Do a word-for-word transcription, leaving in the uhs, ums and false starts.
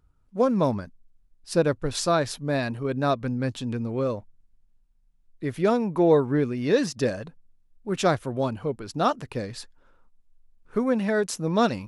"One moment," said a precise man who had not been mentioned in the will. "If young Gore really is dead, which I for one hope is not the case, who inherits the money